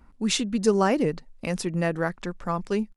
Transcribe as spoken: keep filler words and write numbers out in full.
"We should be delighted," answered Ned Rector promptly.